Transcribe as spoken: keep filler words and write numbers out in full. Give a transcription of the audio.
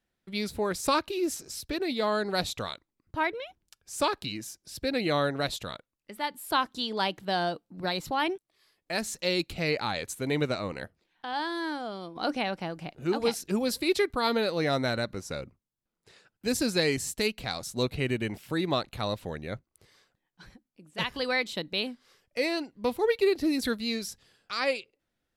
Reviews for Saki's Spin a Yarn Restaurant. Pardon me? Saki's Spin a Yarn Restaurant. Is that sake like the rice wine? S A K I. It's the name of the owner. Oh, okay, okay, okay. Who okay. was who was featured prominently on that episode. This is a steakhouse located in Fremont, California. Exactly where it should be. And before we get into these reviews, I